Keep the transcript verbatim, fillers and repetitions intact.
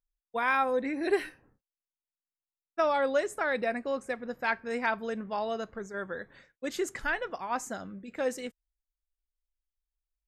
Wow, dude. So our lists are identical except for the fact that they have Linvala the Preserver, which is kind of awesome because if